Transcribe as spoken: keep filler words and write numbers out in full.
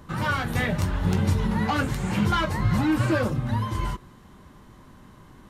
Een slap